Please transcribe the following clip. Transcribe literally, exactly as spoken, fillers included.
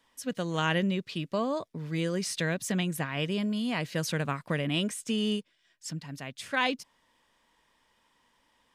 with a lot of new people really stir up some anxiety in me. I feel sort of awkward and angsty. Sometimes I try to